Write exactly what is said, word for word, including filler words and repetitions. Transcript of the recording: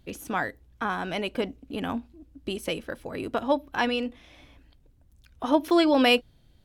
smart, um, and it could, you know, be safer for you. But hope, I mean, hopefully we'll make